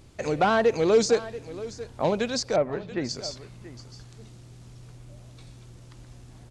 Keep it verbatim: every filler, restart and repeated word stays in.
and we bind it and we loose it, only to discover it's Jesus.